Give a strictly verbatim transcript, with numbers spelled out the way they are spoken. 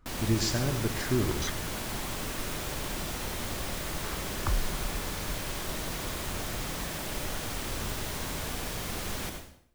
It is sad but true.